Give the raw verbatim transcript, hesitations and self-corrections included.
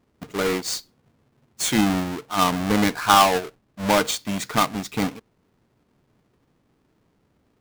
in place to um, limit how much these companies can